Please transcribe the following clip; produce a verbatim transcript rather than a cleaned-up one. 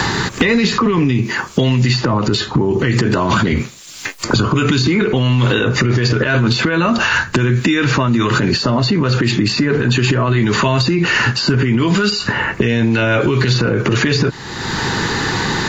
En hy skroom nie om die status quo uit te daag nie. Het is een groot plesier om uh, professor Erwin Swela, directeur van die organisasie wat spesialiseer in sosiale innovasie, Civinovus, en uh, ook is uh, professor